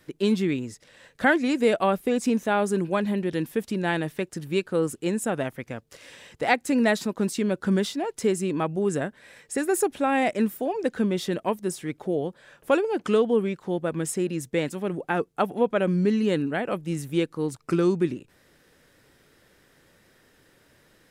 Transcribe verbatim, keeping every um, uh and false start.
The injuries. Currently, there are thirteen thousand one hundred fifty-nine affected vehicles in South Africa. The Acting National Consumer Commissioner, Tezi Mabuza, says the supplier informed the Commission of this recall following a global recall by Mercedes-Benz of about a million, right, of these vehicles globally.